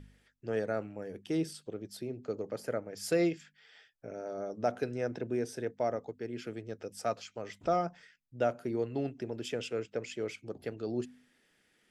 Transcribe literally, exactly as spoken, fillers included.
Noi eram mai ok, supraviețuim că grupul ăsta era mai safe. Dacă ne trebuie să repar acoperișul, vine tățat și mă ajuta. Dacă e o nuntă, mă ducem și ajutem și eu și învârtem găluși.